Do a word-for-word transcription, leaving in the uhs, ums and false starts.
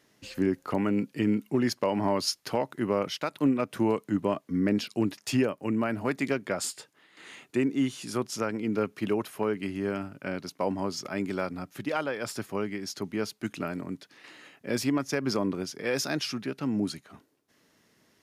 Willkommen in Ulis Baumhaus, Talk über Stadt und Natur, über Mensch und Tier. Und mein heutiger Gast, den ich sozusagen in der Pilotfolge hier äh, des Baumhauses eingeladen habe, für die allererste Folge, ist Tobias Bücklein. Und er ist jemand sehr Besonderes. Er ist ein studierter Musiker.